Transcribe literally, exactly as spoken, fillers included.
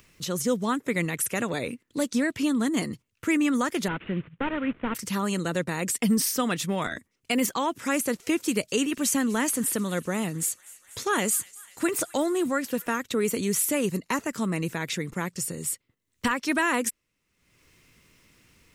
you'll want for your next getaway, like European linen, premium luggage options, buttery soft Italian leather bags, and so much more. And is all priced at fifty to eighty percent less than similar brands. Plus, Quince only works with factories that use safe and ethical manufacturing practices. Pack your bags